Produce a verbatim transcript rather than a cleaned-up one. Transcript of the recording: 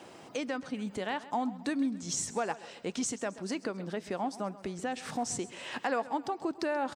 et d'un prix littéraire en deux mille dix, voilà, et qui s'est imposé comme une référence dans le paysage français. Alors, en tant qu'auteur